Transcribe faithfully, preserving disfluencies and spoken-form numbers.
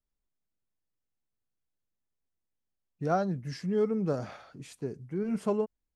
Yani düşünüyorum da işte düğün salonu